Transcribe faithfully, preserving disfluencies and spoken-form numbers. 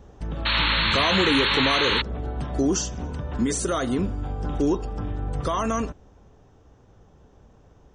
காமுடைய குமாரர் கூஷ், மிஸ்ராயிம், பூத், கானான்